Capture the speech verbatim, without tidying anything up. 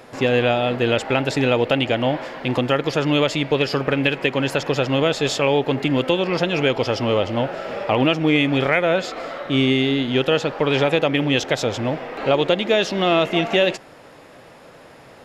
De, la, de las plantas y de la botánica, ¿no? Encontrar cosas nuevas y poder sorprenderte con estas cosas nuevas es algo continuo. Todos los años veo cosas nuevas, ¿no? Algunas muy, muy raras y, y otras, por desgracia, también muy escasas, ¿no? La botánica es una ciencia